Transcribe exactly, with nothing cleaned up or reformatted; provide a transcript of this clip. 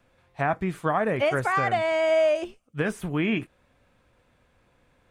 Happy Friday, it's Kristen. It's Friday. This week,